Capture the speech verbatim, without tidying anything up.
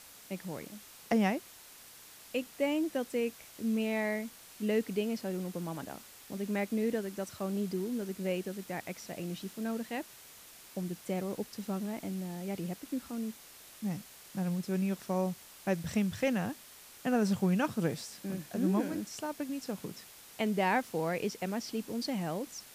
Ik hoor je. En jij? Ik denk dat ik meer leuke dingen zou doen op een mamadag. Want ik merk nu dat ik dat gewoon niet doe. Omdat ik weet dat ik daar extra energie voor nodig heb. Om de terror op te vangen. En uh, ja, die heb ik nu gewoon niet. Nee, nou dan moeten we in ieder geval bij het begin beginnen. En dat is een goede nachtrust. Mm-hmm. Op het moment slaap ik niet zo goed. En daarvoor is Emma Sleep onze held.